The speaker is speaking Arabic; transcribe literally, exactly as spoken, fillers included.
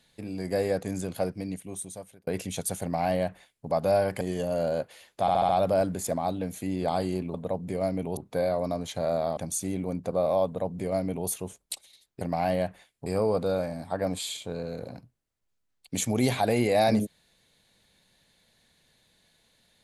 اللي جايه تنزل خدت مني فلوس وسافرت، قالت لي مش هتسافر معايا. وبعدها كان آه، تعالى بقى البس يا معلم في عيل وضربني واعمل وبتاع، وانا مش ه- تمثيل، وانت بقى اقعد ربي واعمل واصرف معايا. وهو ده يعني حاجه مش آه، مش مريحه ليا يعني.